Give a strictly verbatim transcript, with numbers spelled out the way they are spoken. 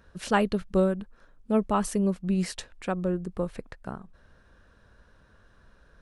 Flight of bird, nor passing of beast troubled the perfect calm.